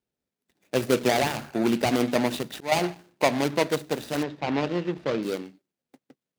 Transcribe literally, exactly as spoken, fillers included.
Es declarà públicament homosexual com molt poques persones famoses ho feien.